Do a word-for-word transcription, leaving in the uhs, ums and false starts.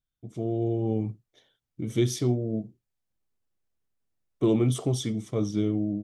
Vou ver se eu pelo menos consigo fazer o,